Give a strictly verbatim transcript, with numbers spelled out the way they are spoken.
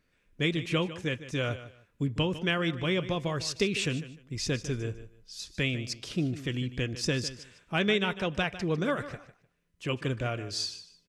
Made a joke that uh, we both married way above our station, he said to the Spain's King Felipe, and says, I may not go back to America, joking about his